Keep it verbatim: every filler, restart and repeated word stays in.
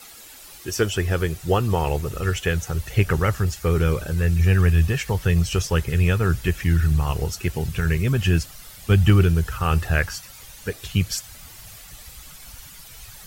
essentially having one model that understands how to take a reference photo and then generate additional things just like any other diffusion model is capable of generating images, but do it in the context that keeps